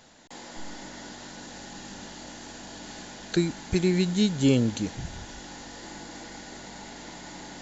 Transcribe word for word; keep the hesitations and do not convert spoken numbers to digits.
ты переведи деньги